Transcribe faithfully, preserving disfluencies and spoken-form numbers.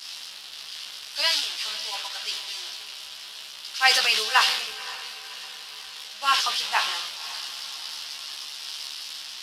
ก็ยังเห็นทำตัวปกติอยู่ใครจะไปรู้ล่ะว่าเขาคิดแบบนั้น